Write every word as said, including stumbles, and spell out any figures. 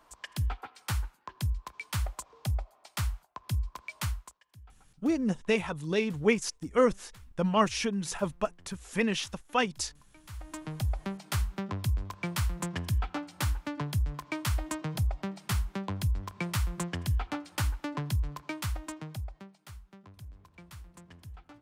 When they have laid waste the earth, the Martians have but to finish the fight.